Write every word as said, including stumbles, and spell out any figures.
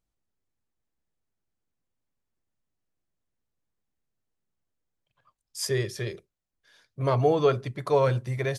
Sí, sí. Mamudo, el típico, el tigre